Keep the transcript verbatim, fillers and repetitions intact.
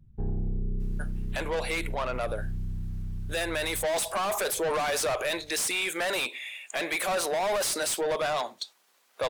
and will hate one another. Then many false prophets will rise up and deceive many, and because lawlessness will abound, the